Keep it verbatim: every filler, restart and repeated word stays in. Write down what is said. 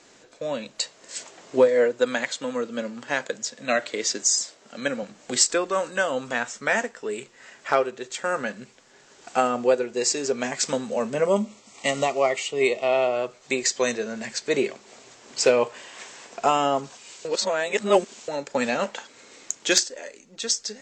point where the maximum or the minimum happens. In our case, it's a minimum. We still don't know mathematically how to determine um, whether this is a maximum or minimum, and that will actually uh, be explained in the next video. So, um, so I want to point out, just, just